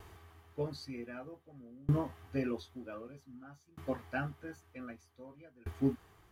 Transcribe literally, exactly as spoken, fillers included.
Considerado como uno de los jugadores más importantes en la historia del fútbol.